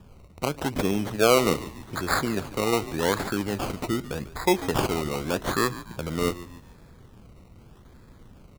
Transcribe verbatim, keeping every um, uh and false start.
Doctor James Waller is a senior fellow at the Allstate Institute and professor of lecture at American